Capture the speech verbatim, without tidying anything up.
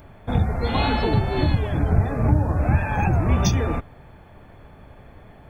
As we cheer